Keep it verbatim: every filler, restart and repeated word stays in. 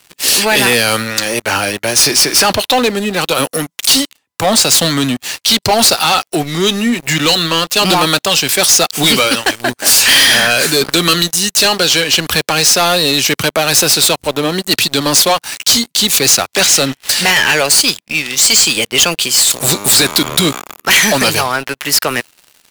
Voilà. Et, euh, et ben, et ben c'est, c'est, c'est important les menus. On, qui pense à son menu? Qui pense à, au menu du lendemain? Tiens, demain matin, je vais faire ça. Oui, bah non, mais vous. Euh, demain midi, tiens, bah, je, je vais me préparer ça et je vais préparer ça ce soir pour demain midi. Et puis demain soir, qui, qui fait ça? Personne. Ben alors si, si, si, il y a des gens qui sont... Vous, vous êtes deux. On avait... non, un peu plus quand même.